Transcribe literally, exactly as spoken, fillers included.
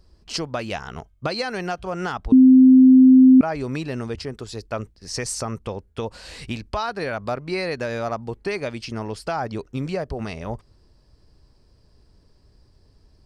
Baiano. Baiano è nato a Napoli nel febbraio millenovecentosessantotto. Il padre era barbiere ed aveva la bottega vicino allo stadio, in via Epomeo.